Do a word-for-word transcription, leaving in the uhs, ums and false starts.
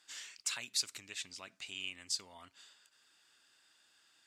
types of conditions like pain and so on.